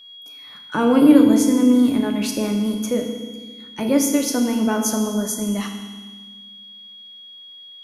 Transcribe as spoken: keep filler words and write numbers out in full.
I want you to listen to me and understand me too. I guess there's something about someone listening to